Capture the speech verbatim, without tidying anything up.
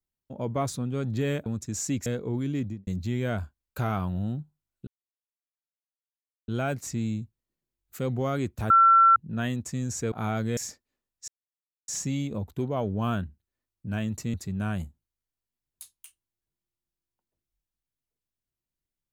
Ọbásanjọ́ jẹ́ seventy-six orílẹ̀-èdè Nàìjíríà karùn-ún láti February thirty nineteen seventy ààrẹ sí October one nineteen eighty-nine.